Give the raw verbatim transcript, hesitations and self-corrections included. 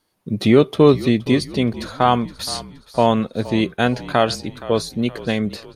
Due to the distinct humps on the endcars it was nicknamed